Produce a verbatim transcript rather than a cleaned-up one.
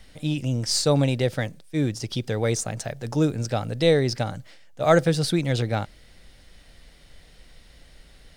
eating so many different foods to keep their waistline tight. The gluten's gone, the dairy's gone, the artificial sweeteners are gone.